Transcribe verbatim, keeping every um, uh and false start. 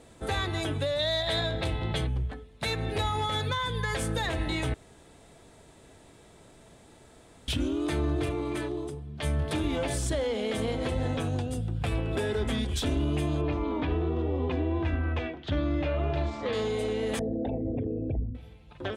Standing there, if no one understands you, true to yourself, better be true to yourself.